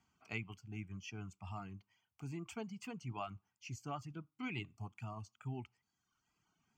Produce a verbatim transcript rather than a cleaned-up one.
able to leave insurance behind, because in twenty twenty-one she started a brilliant podcast called